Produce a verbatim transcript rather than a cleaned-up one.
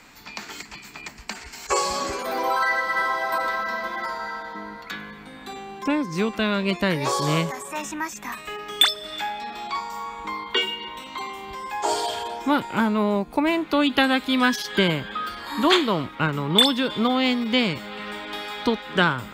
とりあえず状態を上げたいですね。達成しました。まあ、あのコメントをいただきまして、どんどんあの 農, 農園で取った